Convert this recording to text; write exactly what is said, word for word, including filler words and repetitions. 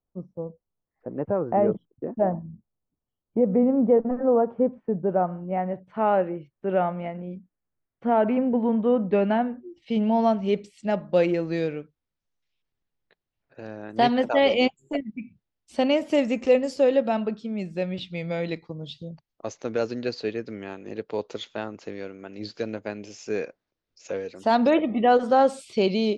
Nasıl? Sen ne tarz Ay, izliyorsun ki? güzel. Ya benim genel olarak hepsi dram. Yani tarih, dram yani tarihin bulunduğu dönem filmi olan hepsine bayılıyorum. Ee, ne Sen mesela tarz? en sevdik sen en sevdiklerini söyle, ben bakayım izlemiş miyim, öyle konuşayım. Aslında biraz önce söyledim yani. Harry Potter falan seviyorum ben. Yüzüklerin Efendisi severim. Sen böyle biraz daha seri